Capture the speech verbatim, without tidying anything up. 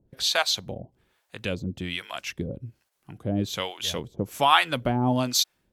accessible, it doesn't do you much good. Okay, so yeah. so so find the balance.